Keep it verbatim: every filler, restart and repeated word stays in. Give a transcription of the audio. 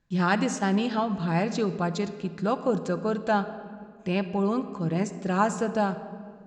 ह्या दिसांनी हांव भायर जेवपाचेर कितलो खर्च करतां तें पळोवन खरेंच त्रास जाता.